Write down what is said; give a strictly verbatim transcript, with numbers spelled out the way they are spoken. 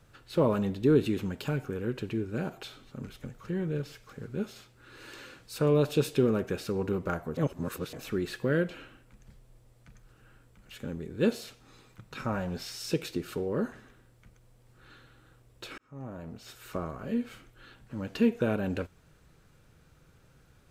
So all I need to do is use my calculator to do that. So I'm just going to clear this, clear this. So let's just do it like this. So we'll do it backwards. three squared, which is going to be this, times sixty-four, times five. I'm going to take that and divide.